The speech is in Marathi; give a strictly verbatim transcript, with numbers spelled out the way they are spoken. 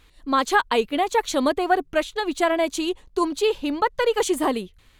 माझ्या ऐकण्याच्या क्षमतेवर प्रश्न विचारण्याची तुमची हिंमत तरी कशी झाली?